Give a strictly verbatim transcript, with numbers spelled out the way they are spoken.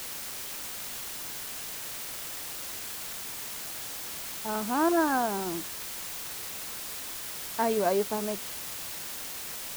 أها. أيوه، أيوه فاهماكِ.